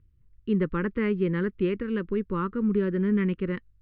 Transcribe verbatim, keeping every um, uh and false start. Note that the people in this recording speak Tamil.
இந்த படத்தை என்னால தியேட்டர்ல போய் பார்க்க முடியாதுன்னு நினைக்கிறேன்.